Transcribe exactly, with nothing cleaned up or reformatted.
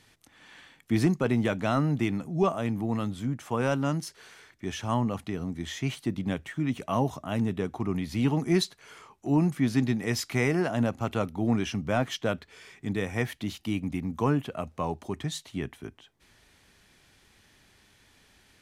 Wir sind bei den Yaghan, den Ureinwohnern Südfeuerlands. Wir schauen auf deren Geschichte, die natürlich auch eine der Kolonisierung ist. Und wir sind in Esquel, einer patagonischen Bergstadt, in der heftig gegen den Goldabbau protestiert wird.